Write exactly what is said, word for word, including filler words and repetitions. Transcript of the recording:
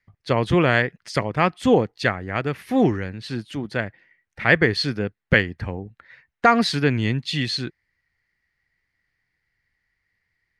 找出来找他做假牙的妇人是住在台北市的北投，当时的年纪是